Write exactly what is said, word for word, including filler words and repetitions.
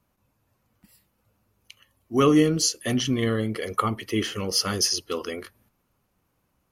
Williams Engineering and Computational Sciences Building.